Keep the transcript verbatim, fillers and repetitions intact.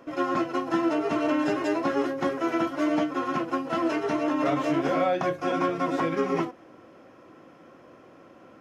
Karşıya yıklanır senin